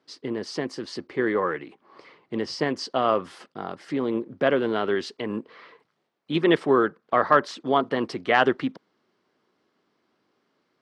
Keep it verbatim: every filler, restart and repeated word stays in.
in a sense of superiority, in a sense of uh, feeling better than others. And even if we're, our hearts want then to gather people